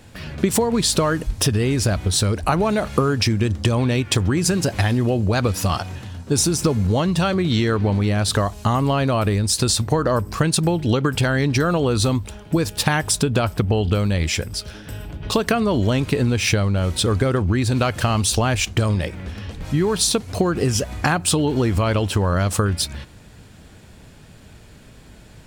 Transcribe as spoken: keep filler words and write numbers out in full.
Before we start today's episode, I want to urge you to donate to Reason's annual Webathon. This is the one time a year when we ask our online audience to support our principled libertarian journalism with tax-deductible donations. Click on the link in the show notes or go to reason.com slash donate. Your support is absolutely vital to our efforts.